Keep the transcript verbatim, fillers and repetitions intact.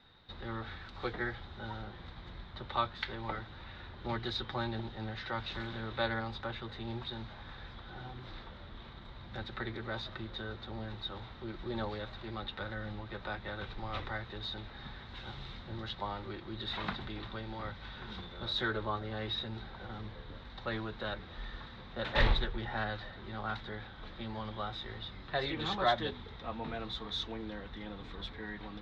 They were quicker uh, to pucks. They were more disciplined in, in their structure. They were better on special teams, and um, that's a pretty good recipe to, to win. So we, we know we have to be much better, and we'll get back at it tomorrow in practice and um, and respond. We, we just need to be way more assertive on the ice and um, play with that that edge that we had, you know, after game one of last series. How do you Steve, describe how much did uh, momentum sort of swing there at the end of the first period when the